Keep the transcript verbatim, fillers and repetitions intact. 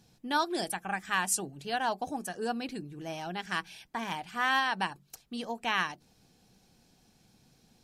นอกเหนือจากราคาสูงที่เราก็คงจะเอื้อมไม่ถึงอยู่แล้วนะคะแต่ถ้าแบบมีโอกาส